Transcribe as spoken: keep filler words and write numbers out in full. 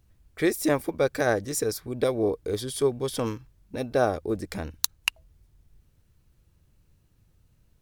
Christianfo bɛkaa Jesus wuda wɔ asuso bosom ne da a odi kan.